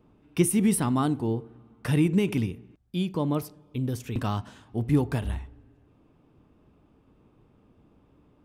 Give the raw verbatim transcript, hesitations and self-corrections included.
किसी भी सामान को खरीदने के लिए ई कॉमर्स इंडस्ट्री का उपयोग कर रहा है।